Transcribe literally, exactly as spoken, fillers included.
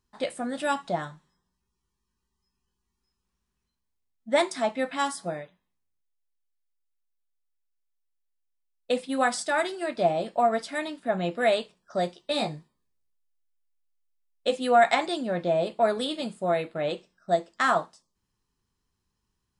it from the drop-down. Then type your password. If you are starting your day or returning from a break, click In. If you are ending your day or leaving for a break, click Out.